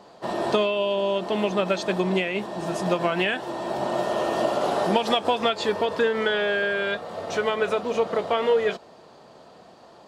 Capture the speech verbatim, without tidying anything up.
to, to można dać tego mniej, zdecydowanie. Można poznać po tym, czy mamy za dużo propanu.